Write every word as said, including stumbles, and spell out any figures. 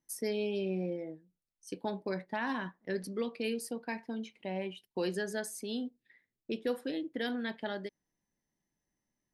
você se comportar, eu desbloqueio o seu cartão de crédito, coisas assim, e que eu fui entrando naquela